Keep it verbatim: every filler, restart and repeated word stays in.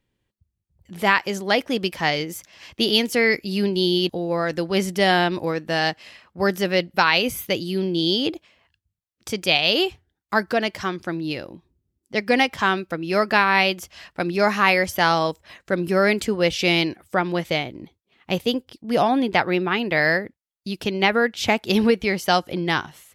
that is likely because the answer you need or the wisdom or the words of advice that you need today are going to come from you. They're going to come from your guides, from your higher self, from your intuition, from within. I think we all need that reminder. You can never check in with yourself enough.